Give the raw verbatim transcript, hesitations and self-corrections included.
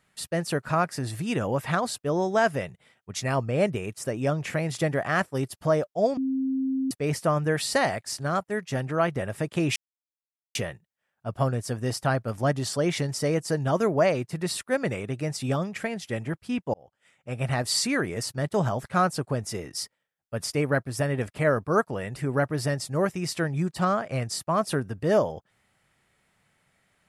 Spencer Cox's veto of House Bill eleven, which now mandates that young transgender athletes play only based on their sex, not their gender identification. Opponents of this type of legislation say it's another way to discriminate against young transgender people and can have serious mental health consequences. But State Representative Kara Birkeland, who represents northeastern Utah and sponsored the bill,